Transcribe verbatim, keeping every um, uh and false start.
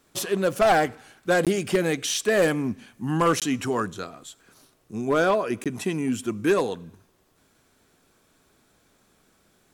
in the fact that he can extend mercy towards us? Well, it continues to build.